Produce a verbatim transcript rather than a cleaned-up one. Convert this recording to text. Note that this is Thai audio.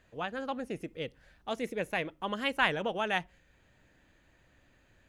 ว่าน่าจะต้องเป็นสี่สิบเอ็ดเอาสี่สิบเอ็ดใส่เอามาให้ใส่แล้วบอกว่าอะไร